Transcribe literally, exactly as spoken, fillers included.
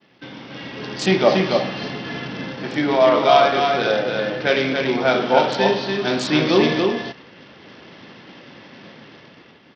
Seagull. Seagull. If you are a guy that uh, carrying to have boxes and singles,